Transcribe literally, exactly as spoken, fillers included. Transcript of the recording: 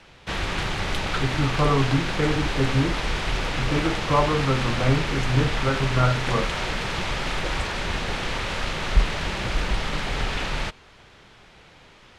If you follow these basic techniques, the biggest problem with domains is misrecognized work.